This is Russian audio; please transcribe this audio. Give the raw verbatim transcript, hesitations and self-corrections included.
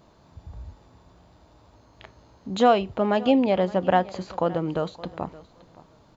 джой помоги мне разобраться с кодом доступа